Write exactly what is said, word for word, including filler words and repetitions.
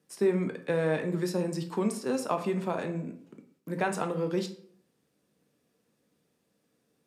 trotzdem äh, in gewisser Hinsicht Kunst ist, auf jeden Fall in eine ganz andere Richtung